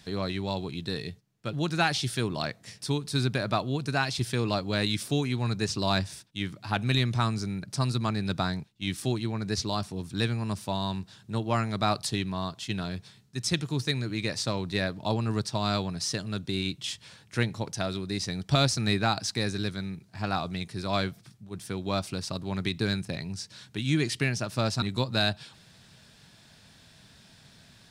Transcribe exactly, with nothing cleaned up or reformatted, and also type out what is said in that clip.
You are, you are what you do. But what did that actually feel like? Talk to us a bit about what did that actually feel like, where you thought you wanted this life, you've had million pounds and tons of money in the bank, you thought you wanted this life of living on a farm, not worrying about too much, you know, the typical thing that we get sold. Yeah, I want to retire, I want to sit on a beach, drink cocktails, all these things. Personally, that scares the living hell out of me because I would feel worthless. I'd want to be doing things. But you experienced that firsthand. You got there.